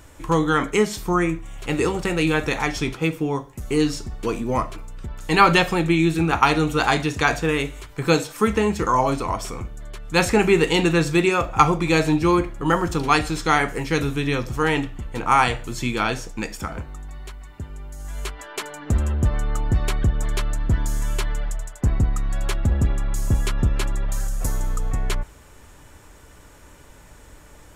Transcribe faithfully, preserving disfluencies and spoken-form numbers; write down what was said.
program is free, and the only thing that you have to actually pay for is what you want. And I'll definitely be using the items that I just got today, because free things are always awesome. That's going to be the end of this video. I hope you guys enjoyed. Remember to like, subscribe, and share this video with a friend, and I will see you guys next time.